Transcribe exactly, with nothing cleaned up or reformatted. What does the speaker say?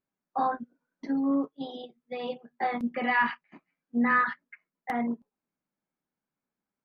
Ond dw i ddim yn grac nac yn.